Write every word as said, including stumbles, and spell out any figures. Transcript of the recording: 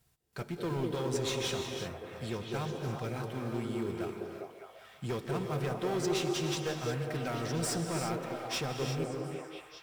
Capitolul douăzeci și șapte. Iotam, împăratul lui Iuda. Iotam avea douăzeci și cinci de ani când a ajuns împărat și a domnit